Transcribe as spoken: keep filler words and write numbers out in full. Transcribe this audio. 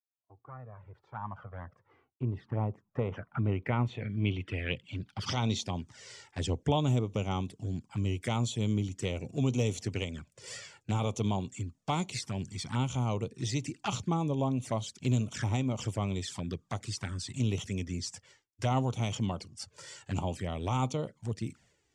Al-Qaeda heeft samengewerkt in de strijd tegen Amerikaanse militairen in Afghanistan. Hij zou plannen hebben beraamd om Amerikaanse militairen om het leven te brengen. Nadat de man in Pakistan is aangehouden, zit hij acht maanden lang vast in een geheime gevangenis van de Pakistanse inlichtingendienst. Daar wordt hij gemarteld. Een half jaar later wordt hij